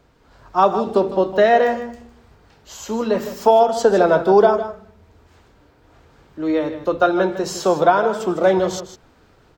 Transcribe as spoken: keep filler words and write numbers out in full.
ha avuto potere sulle forze della natura, lui è totalmente sovrano sul regno